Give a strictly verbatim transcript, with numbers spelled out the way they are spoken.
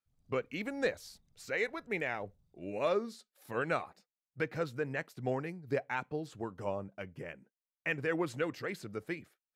But even this, say it with me now, was for naught. Because the next morning, the apples were gone again, and there was no trace of the thief.